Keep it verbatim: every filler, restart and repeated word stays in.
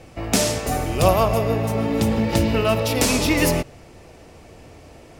Love, love changes.